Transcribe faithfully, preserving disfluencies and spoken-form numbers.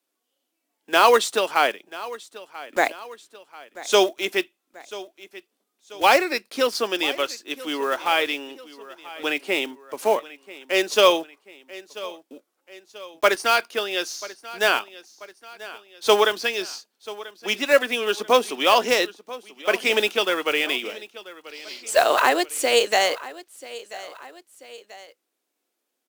Now we're still hiding. Now we're still hiding. Right. Now we're still hiding. Right. So if it, right. so if it, so why did it kill so many of us if we were hiding when it came before? And so, and so, and so, but it's not killing us but it's not now. Us, but it's not now. So what I'm saying is, so what I'm saying we did everything we were supposed to. We all hid, but it came in and killed everybody anyway. So I would say that I would say that I would say that.